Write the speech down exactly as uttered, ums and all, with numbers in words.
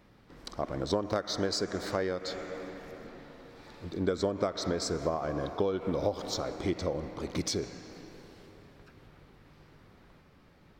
habe eine Sonntagsmesse gefeiert und in der Sonntagsmesse war eine goldene Hochzeit, Peter und Brigitte.